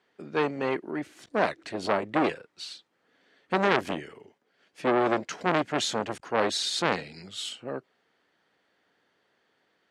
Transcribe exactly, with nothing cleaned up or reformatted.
they may reflect his ideas. In their view, fewer than twenty percent of Christ's sayings are